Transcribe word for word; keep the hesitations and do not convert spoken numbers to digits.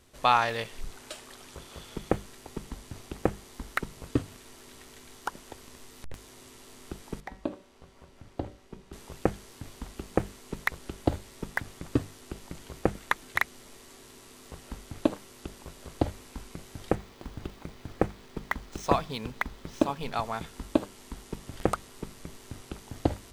ปลายเลยเซาะหินเซาะหินออกมา